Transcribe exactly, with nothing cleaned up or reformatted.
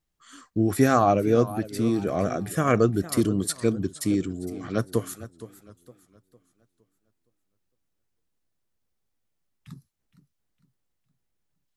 وفيها عربيات بتطير، ع- فيها عربيات بتطير وموتوسيكلات بتطير وحاجات تحفة.